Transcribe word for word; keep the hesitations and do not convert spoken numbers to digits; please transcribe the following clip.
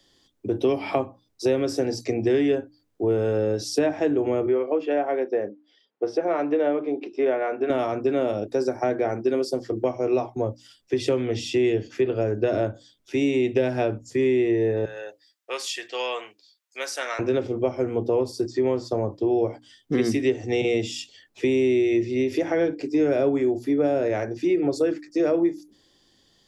بتروحها زي مثلًا إسكندرية والساحل وما بيروحوش أي حاجة تاني، بس إحنا عندنا أماكن كتير، يعني عندنا عندنا كذا حاجة، عندنا مثلًا في البحر الأحمر، في شرم الشيخ، في الغردقة، في دهب، في راس شيطان، مثلًا عندنا في البحر المتوسط في مرسى مطروح، في إمم. سيدي حنيش، في في في حاجات كتيرة أوي، وفي بقى يعني في مصايف كتيرة أوي ف